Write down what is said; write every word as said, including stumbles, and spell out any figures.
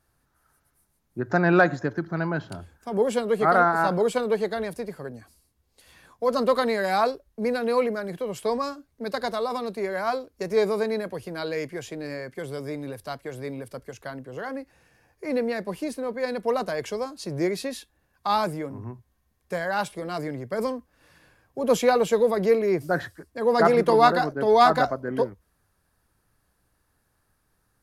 Γιατί ήταν ελάχιστοι αυτοί που ήταν μέσα. Θα μπορούσε να το είχε, Άρα... κάνει, θα μπορούσε να το είχε κάνει αυτή τη χρονιά. Όταν το έκανε η Real, μείνανε όλοι με ανοιχτό το στόμα. Μετά καταλάβανε ότι η Real, γιατί εδώ δεν είναι εποχή να λέει ποιος, είναι, ποιος δεν δίνει λεφτά, ποιος δίνει λεφτά, ποιος κάνει, ποιος ράνει. Είναι μια εποχή στην οποία είναι πολλά τα έξοδα συντήρησης, άδειων, mm-hmm. τεράστιων άδειων γηπέδων. Ούτως ή άλλως, εγώ Βαγγέλη, Εντάξει, εγώ, Βαγγέλη το Άκα... Το Άκα το...